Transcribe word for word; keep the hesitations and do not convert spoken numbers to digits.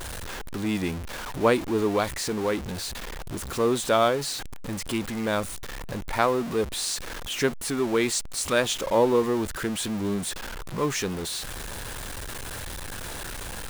bleeding, white with a waxen whiteness, with closed eyes and gaping mouth and pallid lips, stripped to the waist, slashed all over with crimson wounds, motionless.